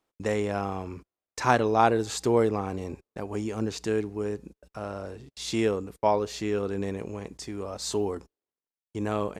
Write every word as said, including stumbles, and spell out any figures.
they um, tied a lot of the storyline in. That way you understood with uh, S H I E L D, the fall of S H I E L D, and then it went to uh, Sword. You know,